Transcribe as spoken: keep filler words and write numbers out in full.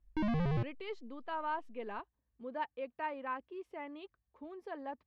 British दूतावास गेलाह मुदा एकटा इराकी सैनिक खूनसँ लथपथ